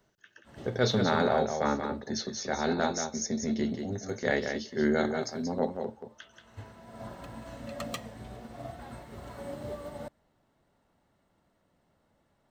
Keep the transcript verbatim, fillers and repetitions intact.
Der Personalaufwand und die Soziallasten sind hingegen unvergleichlich höher als in Marokko.